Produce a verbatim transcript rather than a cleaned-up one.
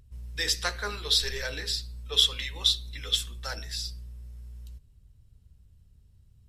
Destacan los cereales, los olivos y los frutales.